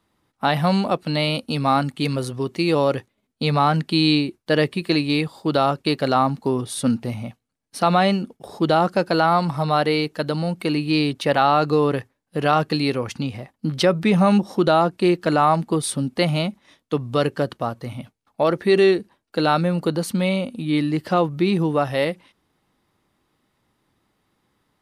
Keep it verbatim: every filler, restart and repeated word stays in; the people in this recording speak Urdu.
آئے ہم اپنے ایمان کی مضبوطی اور ایمان کی ترقی کے لیے خدا کے کلام کو سنتے ہیں۔ سامعین، خدا کا کلام ہمارے قدموں کے لیے چراغ اور راہ کے لیے روشنی ہے۔ جب بھی ہم خدا کے کلام کو سنتے ہیں تو برکت پاتے ہیں، اور پھر کلام مقدس میں یہ لکھا بھی ہوا ہے